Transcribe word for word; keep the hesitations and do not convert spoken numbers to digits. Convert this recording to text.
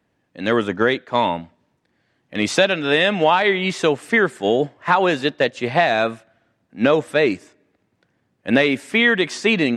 And there was a great calm. And he said unto them, Why are ye so fearful? How is it that ye have no faith? And they feared exceedingly